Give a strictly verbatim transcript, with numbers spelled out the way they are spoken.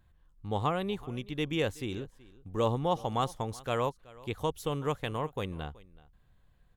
মহাৰাণী সুনীতি দেৱী আছিল ব্ৰহ্ম সমাজ সংস্কাৰক কেশৱ চন্দ্ৰ সেনৰ কন্যা।